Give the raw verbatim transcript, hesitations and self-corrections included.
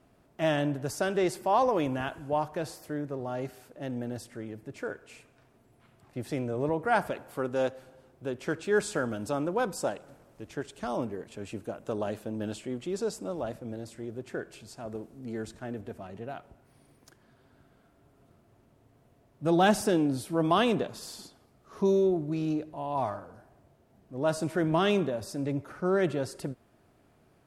And the Sundays following that walk us through the life and ministry of the church. If you've seen the little graphic for the, the church year sermons on the website, the church calendar, it shows you've got the life and ministry of Jesus and the life and ministry of the church. It's how the years kind of divided up. The lessons remind us who we are. The lessons remind us and encourage us to